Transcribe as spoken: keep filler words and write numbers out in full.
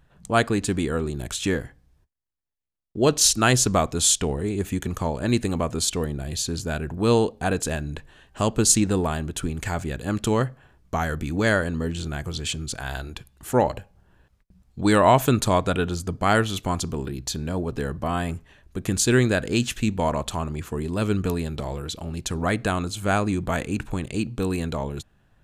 likely to be early next year. What's nice about this story, if you can call anything about this story nice, is that it will, at its end, help us see the line between caveat emptor, buyer beware in mergers and acquisitions, and fraud. We are often taught that it is the buyer's responsibility to know what they are buying, but considering that H P bought Autonomy for eleven billion dollars only to write down its value by eight point eight billion dollars,